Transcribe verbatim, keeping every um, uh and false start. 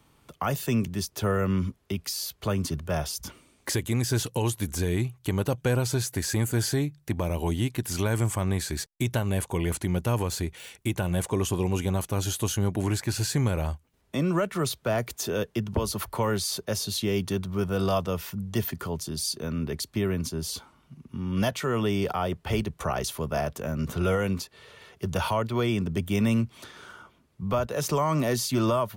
I think this term explains it best. Ξεκίνησες ως ντι τζέι και μετά πέρασες στη σύνθεση, την παραγωγή και τις live εμφανίσεις. Ήταν εύκολη αυτή η μετάβαση? Ήταν εύκολος ο δρόμος για να φτάσεις στο σημείο που βρίσκεσαι σήμερα? In retrospect, uh, it was of course associated with a lot of difficulties and experiences. Naturally, I paid a price for that and learned it the hard way in the beginning. But as long as you love